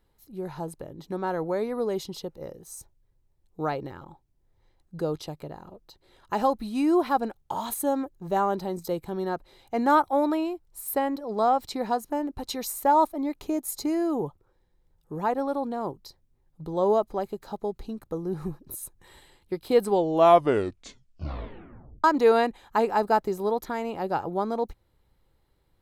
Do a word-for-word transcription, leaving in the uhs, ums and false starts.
your husband, no matter where your relationship is right now. Go check it out. I hope you have an awesome Valentine's Day coming up, and not only send love to your husband, but yourself and your kids too. Write a little note. Blow up like a couple pink balloons. Your kids will love it. I'm doing, I, I've got these little tiny, I got one little